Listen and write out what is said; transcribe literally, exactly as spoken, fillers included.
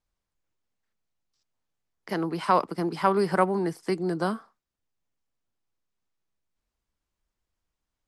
كانوا بيحاول كانوا بيحاولوا يهربوا من السجن ده.